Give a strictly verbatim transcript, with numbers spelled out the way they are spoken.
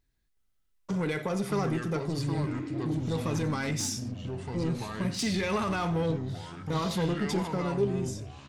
A mulher quase foi lá dentro da cozinha pra eu fazer mais. Com a tigela na mão. Ela falou que tinha ficado uma delícia.